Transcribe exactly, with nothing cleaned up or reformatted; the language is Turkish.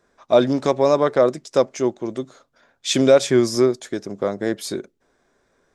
Albüm kapağına bakardık, kitapçı okurduk. Şimdi her şey hızlı tüketim kanka. Hepsi.